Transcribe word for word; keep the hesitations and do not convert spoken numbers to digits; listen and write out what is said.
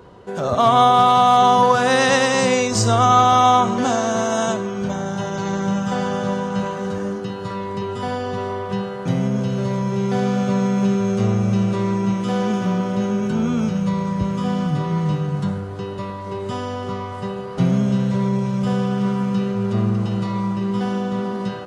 always on my mind. Mm-hmm.